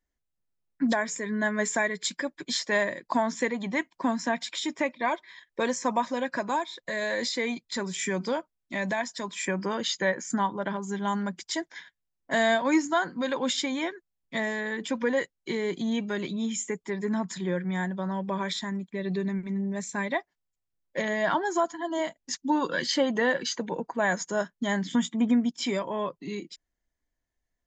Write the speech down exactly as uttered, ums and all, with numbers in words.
derslerinden vesaire çıkıp işte konsere gidip konser çıkışı tekrar böyle sabahlara kadar e, şey çalışıyordu. E, ders çalışıyordu işte sınavlara hazırlanmak için. E, o yüzden böyle o şeyi e, çok böyle e, iyi böyle iyi hissettirdiğini hatırlıyorum yani bana o bahar şenlikleri döneminin vesaire. Ee, ama zaten hani bu şeyde işte bu okul hayatı yani sonuçta bir gün bitiyor. O e,